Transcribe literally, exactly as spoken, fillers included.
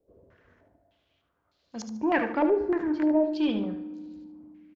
Сбер, у кого сегодня день рождения?